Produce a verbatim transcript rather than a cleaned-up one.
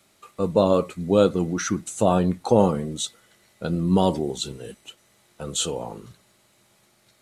about whether we should find coins and models in it, and so on.